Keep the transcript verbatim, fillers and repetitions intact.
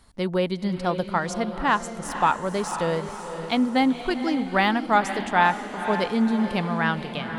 They waited until the cars had passed the spot where they stood, and then quickly ran across the track before the engine came around again.